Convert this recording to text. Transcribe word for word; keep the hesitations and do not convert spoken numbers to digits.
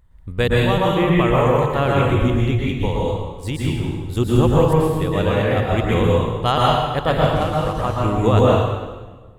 বেটৱা নদীৰ পাৰৰ এটা ঋতুভিত্তিক দ্বীপ যিটো যুদ্ধ-প্ৰস্তুত দেৱালেৰে আবৃত, তাত এটা বিশাল প্ৰাসাদ দুৰ্গ আছে।